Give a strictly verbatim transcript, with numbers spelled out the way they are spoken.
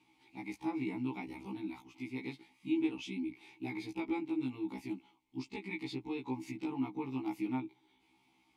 la que está liando Gallardón en la justicia, que es inverosímil, la que se está plantando en educación. ¿Usted cree que se puede concitar un acuerdo nacional